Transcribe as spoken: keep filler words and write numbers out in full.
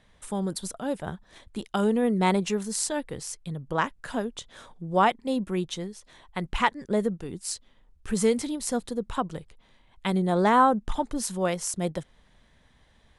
performance was over, the owner and manager of the circus, in a black coat, white knee breeches, and patent leather boots, presented himself to the public, and in a loud, pompous voice made the